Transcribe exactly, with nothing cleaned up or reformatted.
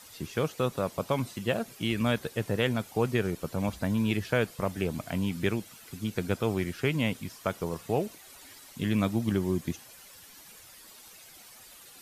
еще что-то, а потом сидят, и, ну, это, это реально кодеры, потому что они не решают проблемы. Они берут какие-то готовые решения из Stack Overflow или нагугливают